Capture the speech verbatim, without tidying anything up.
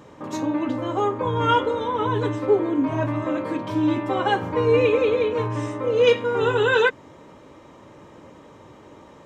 Told the robin who never could keep a thing,